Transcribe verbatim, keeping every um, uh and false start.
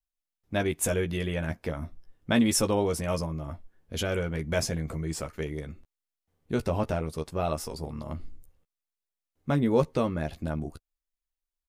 Ne viccelődjél ilyenekkel. Menj vissza dolgozni azonnal, és erről még beszélünk a műszak végén. Jött a határozott válasz azonnal. Megnyugodtam, mert nem bukt.